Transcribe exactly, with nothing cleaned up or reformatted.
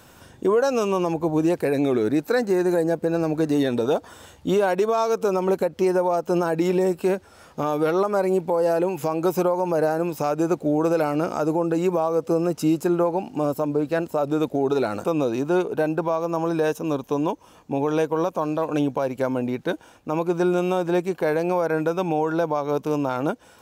ഇവിടെ നിന്ന് നമുക്ക് പുതിയ കിഴങ്ങുകൾ വരും. ഇത്രയും ചെയ്ത് കഴിഞ്ഞാൽ പിന്നെ നമുക്ക് ചെയ്യേണ്ടത് ഈ അടിഭാഗത്ത് നമ്മൾ കട്ട് ചെയ്ത ഭാഗത്ത് നിന്ന് അടിയിലേക്ക് വെള്ളം ഇറങ്ങിപ്പോയാലും ഫംഗസ് രോഗം വരാനും സാധ്യത കൂടുതലാണ്. അതുകൊണ്ട് ഈ ഭാഗത്ത് നിന്ന് ചീച്ചൽ രോഗം സംഭവിക്കാൻ സാധ്യത കൂടുതലാണ്. നിർത്തുന്നത് ഇത് രണ്ട് ഭാഗം നമ്മൾ ലേശം നിർത്തുന്നു, മുകളിലേക്കുള്ള തൊണ്ട ഉണങ്ങിപ്പായിരിക്കാൻ വേണ്ടിയിട്ട്. നമുക്കിതിൽ നിന്ന് ഇതിലേക്ക് കിഴങ്ങ് വരേണ്ടത് മുകളിലെ ഭാഗത്ത് നിന്നാണ്.